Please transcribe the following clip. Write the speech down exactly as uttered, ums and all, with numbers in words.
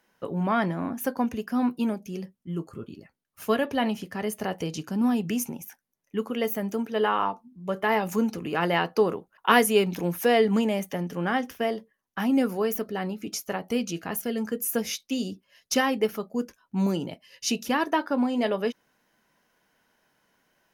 umană să complicăm inutil lucrurile. Fără planificare strategică nu ai business. Lucrurile se întâmplă la bătaia vântului, aleatorul. Azi e într-un fel, mâine este într-un alt fel. Ai nevoie să planifici strategic astfel încât să știi ce ai de făcut mâine. Și chiar dacă mâine lovești